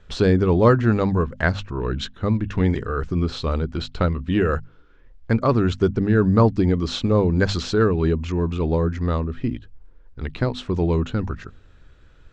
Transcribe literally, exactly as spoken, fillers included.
saying that a larger number of asteroids come between the Earth and the Sun at this time of year, and others that the mere melting of the snow necessarily absorbs a large amount of heat and accounts for the low temperature.